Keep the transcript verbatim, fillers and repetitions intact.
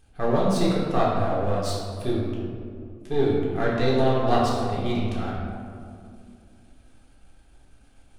Our one secret thought now was food. Food, our day-long lust for the eating time.